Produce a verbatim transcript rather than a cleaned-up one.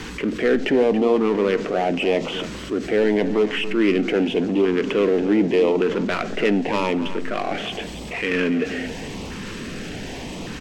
Compared to our mill and overlay projects, repairing a brick street in terms of doing a total rebuild is about ten times the cost. And